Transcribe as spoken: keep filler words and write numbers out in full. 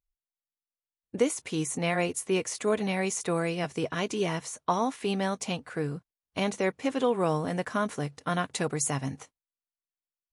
This piece narrates the extraordinary story of the I D F's all-female tank crew and their pivotal role in the conflict on October seventh.